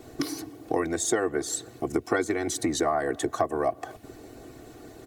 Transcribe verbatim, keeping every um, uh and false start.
or in the service of the president's desire to cover up.